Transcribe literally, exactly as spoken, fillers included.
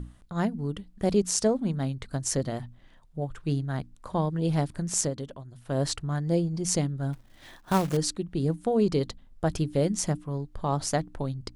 I would that it still remained to consider what we might calmly have considered on the first Monday in December, how this could be avoided, but events have rolled past that point,